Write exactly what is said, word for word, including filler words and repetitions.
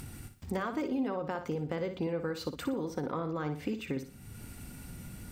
Now that you know about the embedded universal tools and online features,